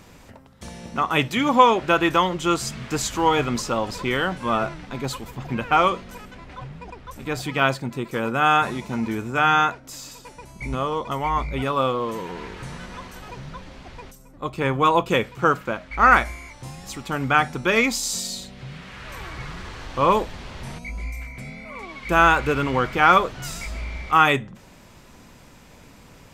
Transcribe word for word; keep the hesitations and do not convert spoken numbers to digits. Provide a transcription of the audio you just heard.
Now, I do hope that they don't just destroy themselves here, but I guess we'll find out. I guess you guys can take care of that. You can do that. No, I want a yellow. Okay, well, okay, perfect. Alright, let's return back to base. Oh. That didn't work out. I